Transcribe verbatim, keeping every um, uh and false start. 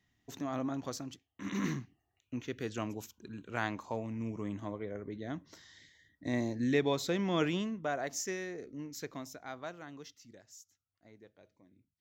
گفتیم الان من می‌خواستم اون که پدرام گفت رنگ ها و نور و اینها و غیره رو بگم. لباس های مارین برعکس اون سکانس اول رنگاش تیره است اگه دقت کنی.